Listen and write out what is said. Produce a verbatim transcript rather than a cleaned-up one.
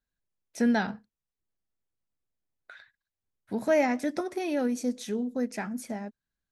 真的不会呀，就冬天也有一些植物会长起来。